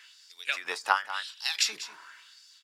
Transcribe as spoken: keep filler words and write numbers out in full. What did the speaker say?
You went through this time. I actually...